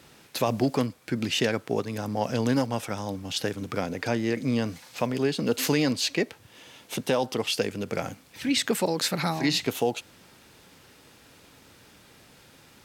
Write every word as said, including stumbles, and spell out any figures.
twee boeken publiceren podium, maar alleen nog maar verhalen van Steven de Bruin. Ik ga hier een van mij lezen. Het Vliegend Schip vertelt door Steven de Bruin. Friese volksverhaal. Friese volks.